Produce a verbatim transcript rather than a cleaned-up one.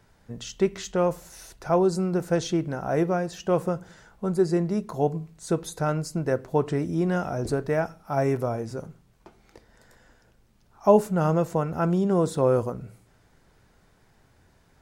Stickstoff, tausende verschiedene Eiweißstoffe und sie sind die Grundsubstanzen der Proteine, also der Eiweiße. Aufnahme von Aminosäuren.